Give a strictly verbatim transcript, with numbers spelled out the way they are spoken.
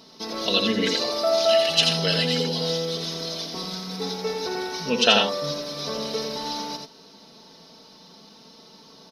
我的秘密稿还没讲回来给我。木叉。